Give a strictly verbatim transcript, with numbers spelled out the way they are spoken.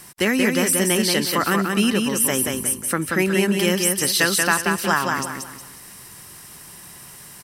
They're your destination for unbeatable savings, from premium gifts to show-stopping flowers.